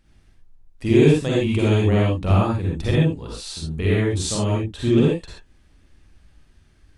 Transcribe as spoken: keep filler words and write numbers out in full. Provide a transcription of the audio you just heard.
The earth may be going round dark and tenantless and bare inside to let.